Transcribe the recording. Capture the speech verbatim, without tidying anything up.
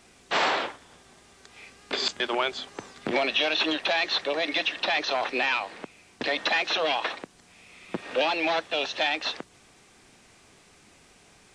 See the winds? You want to jettison your tanks? Go ahead and get your tanks off now. Okay, tanks are off. One, mark those tanks.